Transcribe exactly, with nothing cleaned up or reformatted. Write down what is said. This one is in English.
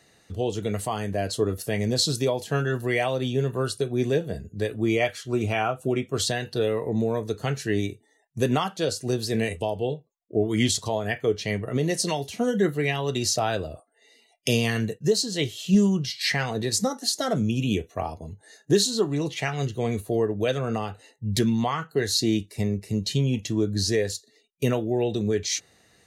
polls are going to find that sort of thing. And this is the alternative reality universe that we live in, that we actually have forty percent or more of the country that not just lives in a bubble, or we used to call an echo chamber. I mean, it's an alternative reality silo. And this is a huge challenge. It's not, this is not a media problem. This is a real challenge going forward, whether or not democracy can continue to exist in a world in which